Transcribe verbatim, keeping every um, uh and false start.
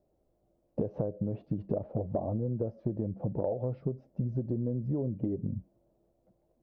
Deshalb möchte ich davor warnen, dass wir dem Verbraucherschutz diese Dimension geben.